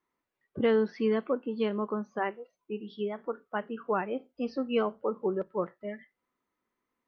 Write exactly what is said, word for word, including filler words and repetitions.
Producida por Guillermo González, dirigida por Patty Juárez y su guion por Julio Porter.